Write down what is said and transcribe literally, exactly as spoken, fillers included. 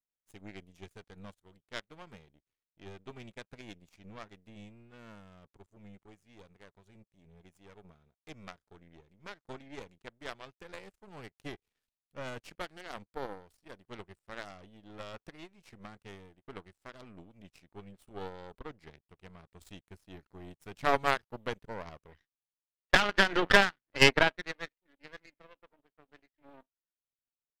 seguire D J set il nostro Riccardo Mameli. Eh, domenica tredici Noir Din, uh, Profumi di Poesia, Andrea Cosentino, Eresia Romana e Marco Olivieri. Marco Olivieri che abbiamo al telefono e che uh, ci parlerà un po' sia di quello che farà il tredici ma anche di quello che farà l'undici con il suo progetto chiamato Sick Circuits. Ciao Marco, ben trovato. Ciao Gianluca e grazie di, aver, di avermi introdotto con questo bellissimo